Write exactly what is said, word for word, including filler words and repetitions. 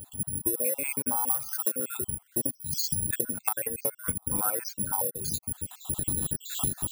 Ray Marshall wuchs in einem Waisenhaus.